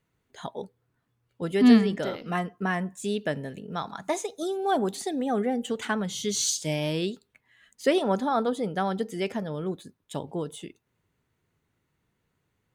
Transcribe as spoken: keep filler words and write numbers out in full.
头，我觉得这是一个蛮、嗯、蛮基本的礼貌嘛。但是因为我就是没有认出他们是谁，所以我通常都是你知道吗，就直接看着我路子走过去。